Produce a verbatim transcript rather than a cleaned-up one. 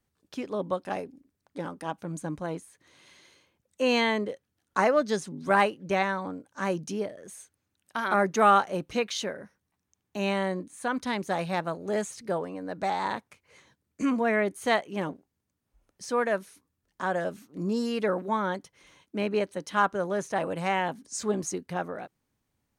cute little book I, you know, got from someplace. And I will just write down ideas uh-huh. or draw a picture. And sometimes I have a list going in the back where it's set, you know, sort of out of need or want. Maybe at the top of the list I would have swimsuit cover-up.